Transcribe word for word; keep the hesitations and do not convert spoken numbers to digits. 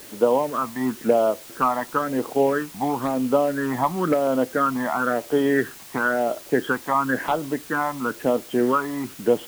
دەوام ئەبیت لە کارەکانی خۆی بۆ هەندانی هەموو لایەنەکانی عێراقی کە کێشەکانی حەل بکەن لە چارچێوەی دەست